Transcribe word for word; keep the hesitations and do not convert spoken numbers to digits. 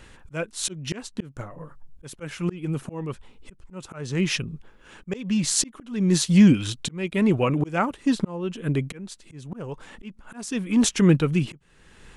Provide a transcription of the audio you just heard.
that suggestive power, especially in the form of hypnotization, may be secretly misused to make anyone, without his knowledge and against his will, a passive instrument of the